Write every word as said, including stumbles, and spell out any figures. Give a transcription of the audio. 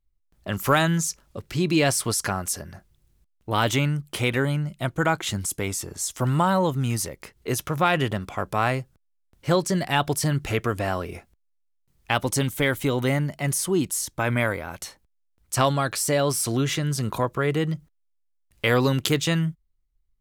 and friends of P B S Wisconsin. Lodging, catering, and production spaces for Mile of Music is provided in part by Hilton Appleton Paper Valley, Appleton Fairfield Inn and Suites by Marriott, Telmark Sales Solutions Incorporated, Heirloom Kitchen,